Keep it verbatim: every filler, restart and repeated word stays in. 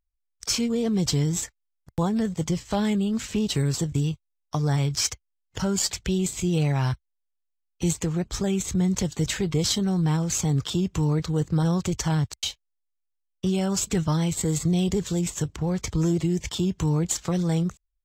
two images. One of the defining features of the alleged post-P C era is the replacement of the traditional mouse and keyboard with multi-touch. E O S devices natively support Bluetooth keyboards for length,